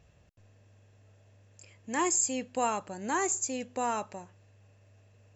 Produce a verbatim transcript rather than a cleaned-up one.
настя и папа настя и папа